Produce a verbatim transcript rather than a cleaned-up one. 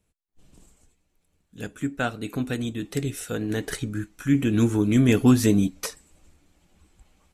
La plupart des compagnies de téléphone n'attribuent plus de nouveaux numéros Zénith.